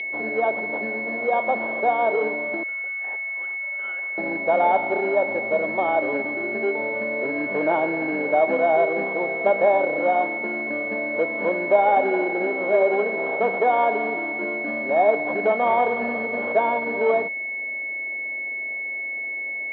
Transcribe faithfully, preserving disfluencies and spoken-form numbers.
Dia basaru Calabria se fermarono ventun'anni lavorare su sta terra per fondare le regole sociali, leggi d'onore di sangue